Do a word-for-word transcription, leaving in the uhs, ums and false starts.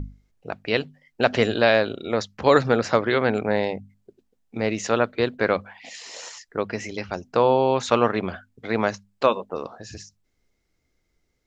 La piel, la piel, la- los poros me los abrió, me, me, me erizó la piel, pero creo que sí le faltó solo rima. Rima es todo, todo. Ese es